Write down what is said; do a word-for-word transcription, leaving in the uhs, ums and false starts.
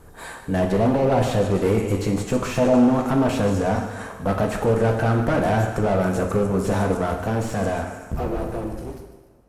nagira ngo bashabire ikintu cyo kusharamo amashaza bakakikorera Kampala tubabanza kwebuza hari ba kansara.